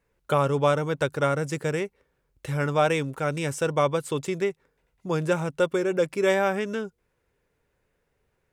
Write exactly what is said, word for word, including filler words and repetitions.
कारोबार में तक़रार जे करे थियण वारे इम्कानी असर बाबति सोचींदे मुंहिंजा हथ पेर ॾकी रहिया आहिनि।